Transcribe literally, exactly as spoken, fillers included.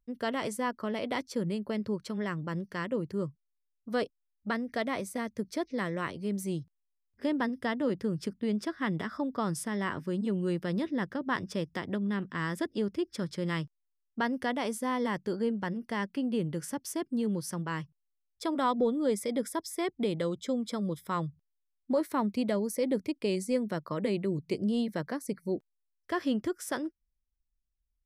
cá đại gia có lẽ đã trở nên quen thuộc trong làng bắn cá đổi thưởng. Vậy, bắn cá đại gia thực chất là loại game gì? Game bắn cá đổi thưởng trực tuyến chắc hẳn đã không còn xa lạ với nhiều người và nhất là các bạn trẻ tại Đông Nam Á rất yêu thích trò chơi này. Bắn cá đại gia là tựa game bắn cá kinh điển được sắp xếp như một sòng bài. Trong đó bốn người sẽ được sắp xếp để đấu chung trong một phòng. Mỗi phòng thi đấu sẽ được thiết kế riêng và có đầy đủ tiện nghi và các dịch vụ. Các hình thức sẵn